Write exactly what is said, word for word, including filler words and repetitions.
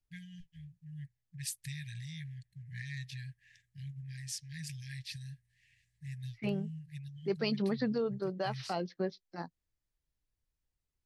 uma, uma besteira ali, uma comédia, algo mais, mais light, né? E não, Sim. E não Depende muito do, do, da fase que você tá.